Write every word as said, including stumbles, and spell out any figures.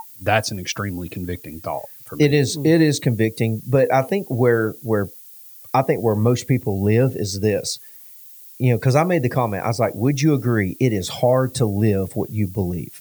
that's an extremely convicting thought for me. It is, it is convicting, but I think where, where, I think where most people live is this, you know, because I made the comment, I was like, would you agree it is hard to live what you believe?